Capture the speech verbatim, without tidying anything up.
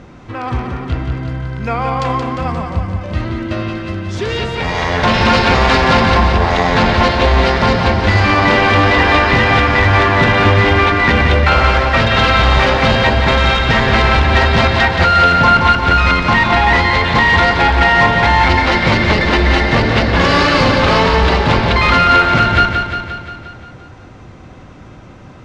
No, no, no. She